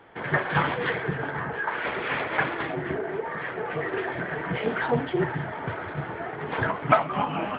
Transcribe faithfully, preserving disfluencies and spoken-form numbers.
I told you.